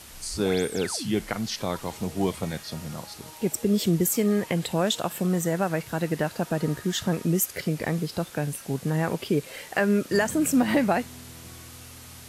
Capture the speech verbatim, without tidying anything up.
es hier ganz stark auf eine hohe Vernetzung hinausläuft. Jetzt bin ich ein bisschen enttäuscht, auch von mir selber, weil ich gerade gedacht habe, bei dem Kühlschrank, Mist, klingt eigentlich doch ganz gut. Naja, okay. Ähm, lass uns mal weiter.